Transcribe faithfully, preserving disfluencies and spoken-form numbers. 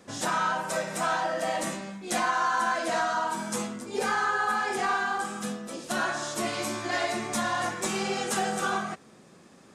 Schafe fallen, ja, ja, ja, ja. Ich wasch nicht länger diese Socken.